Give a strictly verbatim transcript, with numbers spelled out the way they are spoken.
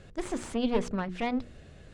This is serious, my friend.